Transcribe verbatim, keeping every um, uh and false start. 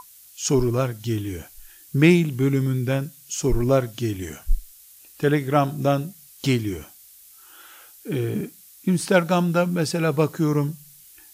sorular geliyor. Mail bölümünden sorular geliyor. Telegram'dan geliyor. Ee, Instagram'da mesela bakıyorum,